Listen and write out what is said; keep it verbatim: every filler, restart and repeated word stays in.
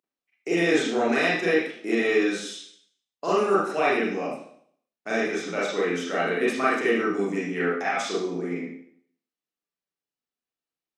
It is romantic. It is unrequited love. I think is the best way to describe it. It's my favorite movie of the year, absolutely.